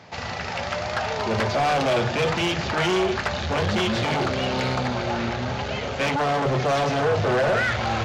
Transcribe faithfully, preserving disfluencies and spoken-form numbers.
with a time of fifty-three twenty-two. Big round of applause there for Eric.